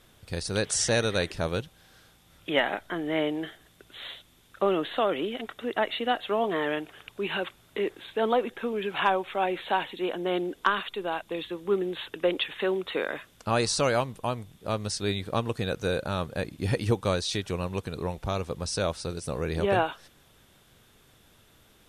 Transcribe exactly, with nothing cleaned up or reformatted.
Okay, so that's Saturday covered. Yeah, and then... Oh, no, sorry. I'm complete, actually, that's wrong, Aaron. We have... It's the Unlikely Pillars of Harold Fry Saturday, and then after that there's the Women's Adventure Film Tour. Oh, yeah, sorry, I'm I'm I'm misleading you. I'm looking at the um at your guys' schedule, and I'm looking at the wrong part of it myself, so that's not really helping. Yeah.